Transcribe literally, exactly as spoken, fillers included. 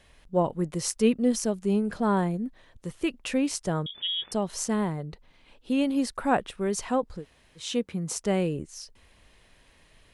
What with the steepness of the incline, the thick tree stumps, soft sand, he and his crutch were as helpless as a ship in stays.